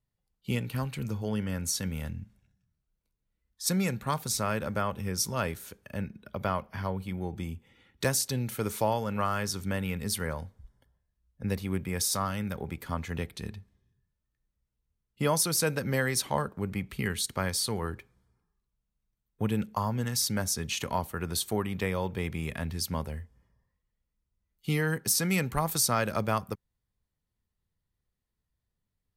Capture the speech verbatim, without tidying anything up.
he encountered the holy man Simeon. Simeon prophesied about his life and about how he will be destined for the fall and rise of many in Israel, and that he would be a sign that will be contradicted. He also said that Mary's heart would be pierced by a sword. What an ominous message to offer to this forty-day-old baby and his mother. Here, Simeon prophesied about the